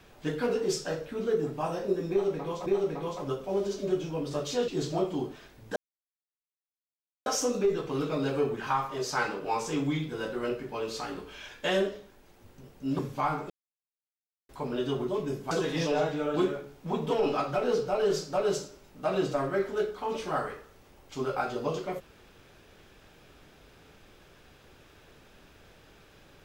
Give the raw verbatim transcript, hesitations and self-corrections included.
The candidate is acutely divided in the middle because, middle because of the politics introduced by Mister Church is want to decimate the political level we have in Sino. When I say we, the Liberian people in Sino. And divide community, we don't divide so again, we, we don't. That is, that is, that is, that is directly contrary to the ideological